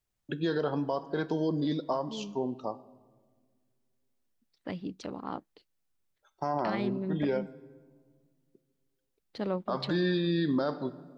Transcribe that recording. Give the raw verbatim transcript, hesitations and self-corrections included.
की अगर हम बात करें तो वो नील हम्म, आर्मस्ट्रॉन्ग था। सही जवाब। हाँ हाँ, आई एम बिल्कुल यार। इम्प्रेस। चलो पूछो। अभी मैं पूछ